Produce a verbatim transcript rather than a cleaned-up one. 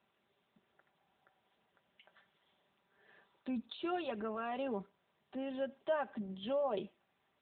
Ты чё, я говорю? Ты же так, Джой!